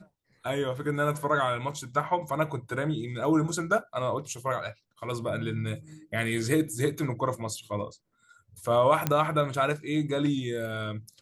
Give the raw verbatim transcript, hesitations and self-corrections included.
ايوه، فكره ان انا اتفرج على الماتش بتاعهم، فانا كنت رامي من اول الموسم ده، انا قلت مش هتفرج على الاهلي خلاص بقى، لان يعني زهقت زهقت من الكوره في مصر خلاص. فواحده واحده مش عارف ايه جالي،